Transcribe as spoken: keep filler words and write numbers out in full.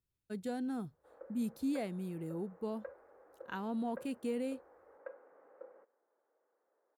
ọjọ́ náà bíi kí ẹ̀mí rẹ̀ ó bọ́. Àwọn ọmọ kékeré